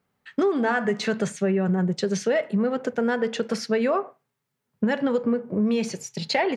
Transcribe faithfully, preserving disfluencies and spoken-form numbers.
Ну, надо что-то свое, надо что-то свое. И мы вот это надо что-то свое. Наверное, вот мы месяц встречались,